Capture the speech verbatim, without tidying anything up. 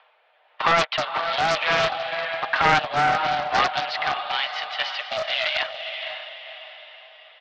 Puerto Madero, Conwell, Robbins Combined Statistical Area.